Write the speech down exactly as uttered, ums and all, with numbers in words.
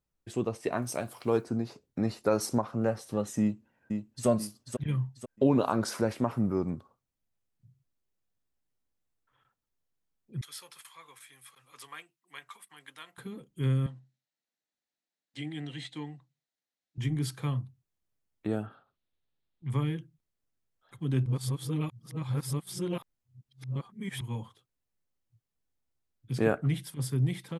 so, dass die Angst einfach Leute nicht, nicht das machen lässt, was sie sonst so, Ja. so ohne Angst vielleicht machen würden. Interessante Frage auf jeden Fall. Also mein mein Kopf, mein Gedanke, äh, ging in Richtung Dschingis Khan, Ja, weil, guck mal, der hat was auf Salah Salah Salah Salah nicht braucht. Es ja, gibt nichts, was er nicht hat,